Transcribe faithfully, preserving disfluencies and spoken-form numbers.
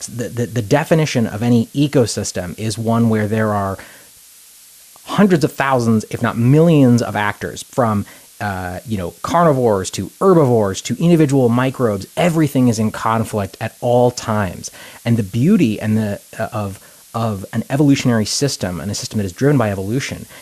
The, the, the definition of any ecosystem is one where there are hundreds of thousands, if not millions of actors, from uh, you know, carnivores to herbivores to individual microbes. Everything is in conflict at all times. And the beauty and the uh, of of an evolutionary system, and a system that is driven by evolution,